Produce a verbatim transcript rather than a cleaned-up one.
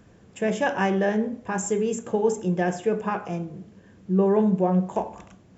Treasure Island Pasir Ris Coast Industrial Park and Lorong Buangkok